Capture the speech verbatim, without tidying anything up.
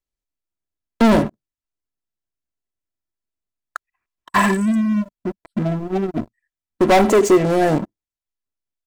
응. 아, 그렇구나. 두 번째 질문.